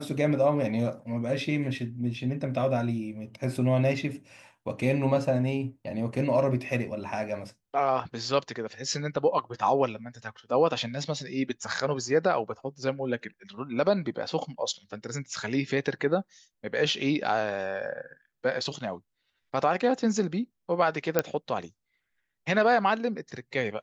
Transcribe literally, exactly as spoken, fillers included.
نفسه جامد، اه يعني ما بقاش ايه، مش مش اللي انت متعود عليه، تحس ان هو ناشف، وكأنه مثلا ايه يعني، وكأنه قرب يتحرق ولا حاجه مثلا. اه بالظبط كده، فتحس ان انت بقك بيتعور لما انت تاكله دوت، عشان الناس مثلا ايه بتسخنه بزياده، او بتحط زي ما اقول لك ال- اللبن بيبقى سخن اصلا، فانت لازم تخليه فاتر كده، ما يبقاش ايه آه بقى سخن قوي. فبعد كده تنزل بيه، وبعد كده تحطه عليه. هنا بقى يا معلم التركايه بقى،